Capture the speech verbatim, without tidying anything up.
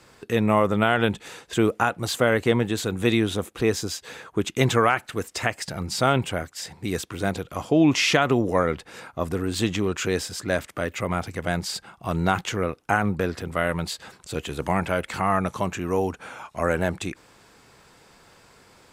in Northern Ireland through atmospheric images and videos of places which interact with text and soundtracks. He has presented a whole shadow world of the residual traces left by traumatic events on natural and built environments, such as a burnt out car on a country road or an empty